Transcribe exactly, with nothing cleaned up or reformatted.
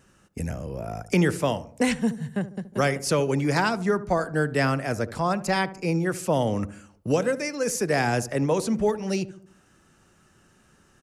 you know, uh, in your phone, right? So when you have your partner down as a contact in your phone, what are they listed as? And most importantly,